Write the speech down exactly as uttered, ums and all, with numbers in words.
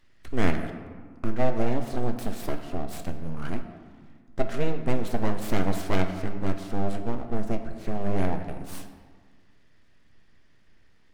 Now, under the influence of sexual stimuli, the dream brings the one satisfaction that shows noteworthy peculiarities.